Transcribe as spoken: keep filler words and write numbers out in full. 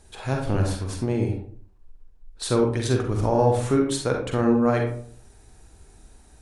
happiness with me. So is it with all fruits that turn ripe.